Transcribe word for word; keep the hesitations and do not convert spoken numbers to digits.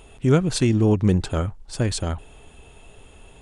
You ever see Lord Minto? Say so.